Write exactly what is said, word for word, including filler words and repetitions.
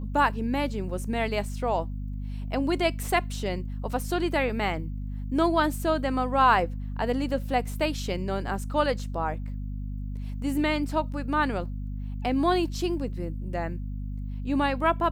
back imagined was merely a straw, and with the exception of a solitary man, no one saw them arrive at the little flag station known as College Park. These men talked with Manuel, and Molly chinked with them. "You might wrap up